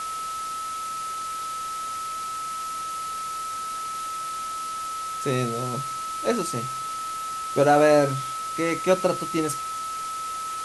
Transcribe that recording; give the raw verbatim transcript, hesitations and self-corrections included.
Sí, no. Eso sí. Pero a ver, ¿qué, qué otra tú tienes?